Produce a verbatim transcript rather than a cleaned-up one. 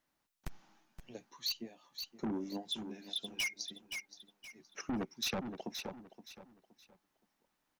La poussière que le vent soulève sur la chaussée, et plus la poussière monte trop fort,